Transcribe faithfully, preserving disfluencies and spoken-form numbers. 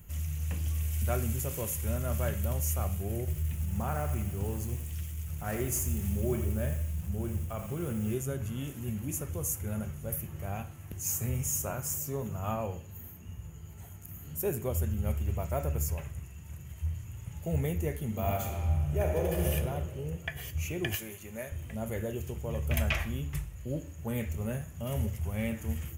da linguiça toscana vai dar um sabor maravilhoso a esse molho, né? Molho, a bolonhesa de linguiça toscana, que vai ficar sensacional. Vocês gostam de nhoque de batata, pessoal? Comentem aqui embaixo. E agora eu vou entrar com cheiro verde, né? Na verdade eu estou colocando aqui o coentro, né? Amo coentro.